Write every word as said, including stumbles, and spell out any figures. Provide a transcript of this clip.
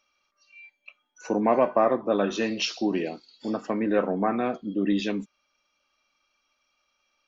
Formava part de la gens Cúria, una família romana d'origen.